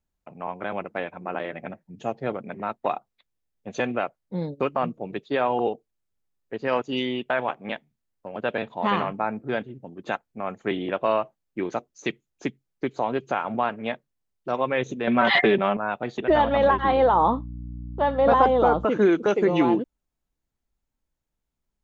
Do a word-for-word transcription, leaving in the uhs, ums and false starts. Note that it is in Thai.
กับน้องก็ได้ว่าไปจะทำอะไรอะไรกันนะผมชอบเที่ยวแบบนั้นมากกว่าอย่างเช่นแบบอืตัวตอนผมมไปเที่ยวไปเที่ยวที่ไต้หวันเนี่ยผมก็จะไปขอไปนอนค่ะบ้านเพื่อนที่ผมรู้จักนอนฟรีแล้วก็อยู่สักสิบสิบสิบสองสิบสามวันเงี้ยแล้วก็ไม่ได้คิดได้มากตื่นนอนมาก็คิดแล้วเพื่อนไม่ไล่กันว่าทำอะไรดีเหรอเพื่อนไม่ไล่ก็ก็ก็เหรอสิบก็คือก็คืออยู่ สิบกว่าวัน